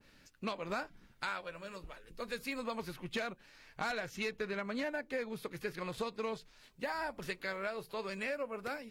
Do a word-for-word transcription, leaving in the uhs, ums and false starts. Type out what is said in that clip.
No, ¿verdad? Ah, bueno, menos mal. Entonces sí nos vamos a escuchar a las siete de la mañana. Qué gusto que estés con nosotros. Ya, pues encargados todo enero, ¿verdad?